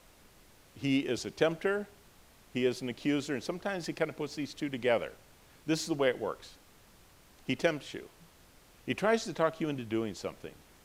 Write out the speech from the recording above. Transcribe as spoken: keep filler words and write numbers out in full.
He is a tempter, he is an accuser, and sometimes he kind of puts these two together. This is the way it works. He tempts you. He tries to talk you into doing something.